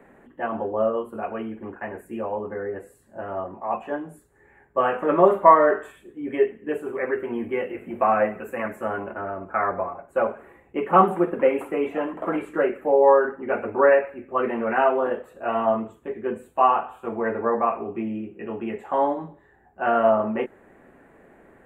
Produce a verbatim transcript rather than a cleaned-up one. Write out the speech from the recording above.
down below, so that way you can kind of see all the various um, options. But for the most part, you get this is everything you get if you buy the Samsung um, PowerBot. So it comes with the base station, pretty straightforward. You got the brick, you plug it into an outlet, um, just pick a good spot so where the robot will be, it'll be its home. Um, make